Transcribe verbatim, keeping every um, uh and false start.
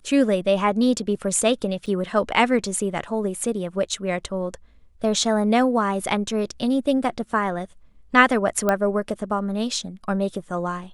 Truly they had need to be forsaken if ye would hope ever to see that holy city of which we are told, There shall in no wise enter it anything that defileth, neither whatsoever worketh abomination, or maketh a lie.